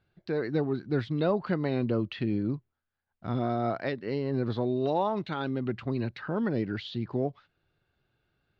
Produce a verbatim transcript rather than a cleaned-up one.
There, there was, there's no Commando two, uh, and, and there was a long time in between a Terminator sequel.